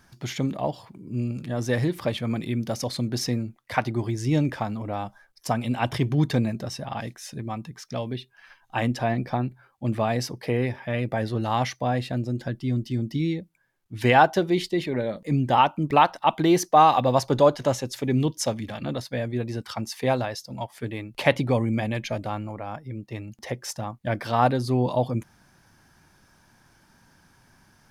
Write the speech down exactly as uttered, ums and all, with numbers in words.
Bestimmt auch, hm, ja, sehr hilfreich, wenn man eben das auch so 'n bisschen kategorisieren kann oder sozusagen in Attribute nennt das ja AX-Semantics, glaube ich, einteilen kann und weiß, okay, hey, bei Solarspeichern sind halt die und die und die Werte wichtig oder im Datenblatt ablesbar, aber was bedeutet das jetzt für den Nutzer wieder, ne? Das wäre ja wieder diese Transferleistung auch für den Category Manager dann oder eben den Texter. Ja, grade so auch im